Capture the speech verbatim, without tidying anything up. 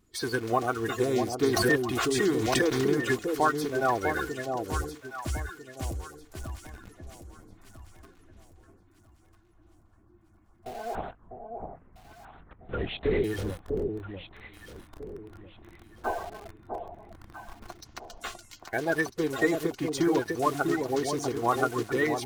This is in one hundred days, day fifty-two. Ted Nugent farts in an elevator. Nice day, isn't it? And that has been day fifty-two of one hundred Voices in one hundred days.